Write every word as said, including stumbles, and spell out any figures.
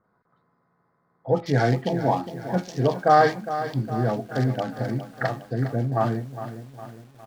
我住喺中環，一條碌街見到有雞蛋仔、格仔餅賣